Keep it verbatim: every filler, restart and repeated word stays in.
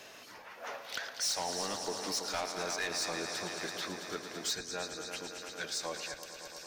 سامان قدوس قبل از ارسال توپ به توپ به بوسه زد و توپ ارسال کرد.